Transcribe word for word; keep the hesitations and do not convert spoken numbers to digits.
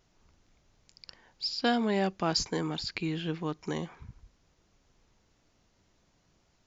самые опасные морские животные